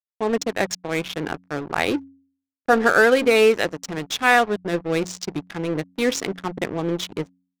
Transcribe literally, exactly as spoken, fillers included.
formative exploration of her life, from her early days as a timid child with no voice to becoming the fierce and confident woman she is